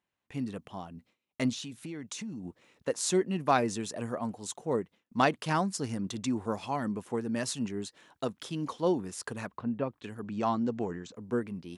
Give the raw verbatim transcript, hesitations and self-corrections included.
depended upon, and she feared, too, that certain advisers at her uncle's court might counsel him to do her harm before the messengers of King Clovis could have conducted her beyond the borders of Burgundy.